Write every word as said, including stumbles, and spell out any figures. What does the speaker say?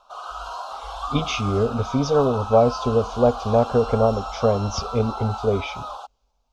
Each year, the fees are revised to reflect macroeconomic trends in inflation.